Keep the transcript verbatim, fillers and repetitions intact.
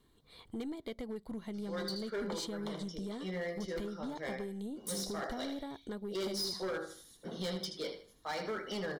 Nimendete gwikuruhania muno na ikundi cia wigithia guteithia areni kuruta wira na gwikenia.